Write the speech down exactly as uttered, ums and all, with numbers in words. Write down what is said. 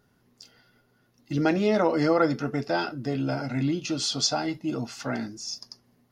Il maniero è ora di proprietà della Religious Society of France.